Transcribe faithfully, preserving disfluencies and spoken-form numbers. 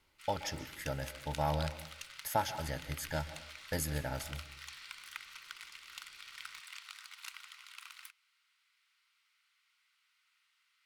Oczy utkwione w powałę, twarz azjatycka, bez wyrazu.